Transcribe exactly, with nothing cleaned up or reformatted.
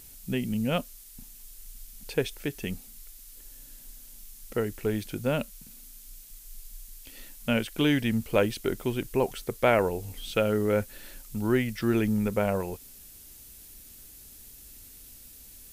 neatening up, test fitting. Very pleased with that. Now it's glued in place, but of course it blocks the barrel, so uh, I'm re-drilling the barrel.